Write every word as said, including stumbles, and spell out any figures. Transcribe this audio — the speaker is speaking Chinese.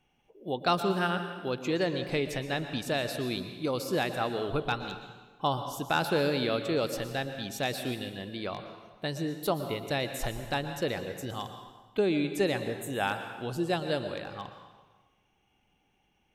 我告诉他，我觉得你可以承担比赛的输赢，有事来找我，我会帮你。哦，十八岁而已哦，就有承担比赛输赢的能力哦。但是重点在承担这两个字哈、哦。对于这两个字啊，我是这样认为啊哈。